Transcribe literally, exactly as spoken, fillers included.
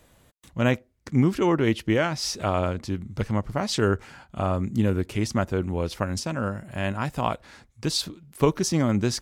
When I moved over to H B S uh, to become a professor, um, you know, the case method was front and center. And I thought this focusing on this